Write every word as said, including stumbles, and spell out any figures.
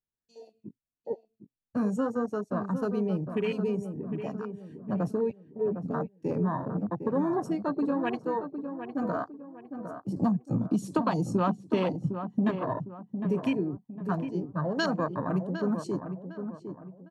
うん、そうそうそうそう、遊びメイン、プレイベースみたいな、なんかそういうのがあって、まあ、なんか子供の性格上割と、なんか、なんつうの、椅子とかに座って、なんか、できる感じ。まあ、女の子だから割とおとなしい。